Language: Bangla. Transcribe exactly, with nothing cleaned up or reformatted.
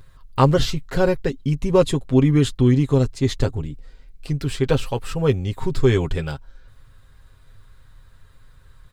আমরা শিক্ষার একটা ইতিবাচক পরিবেশ তৈরি করার চেষ্টা করি, কিন্তু সেটা সবসময় নিখুঁত হয়ে ওঠে না।